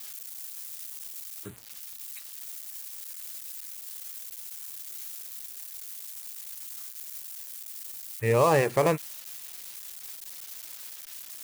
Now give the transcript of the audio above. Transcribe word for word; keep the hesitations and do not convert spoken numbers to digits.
هي اه هي فعلا.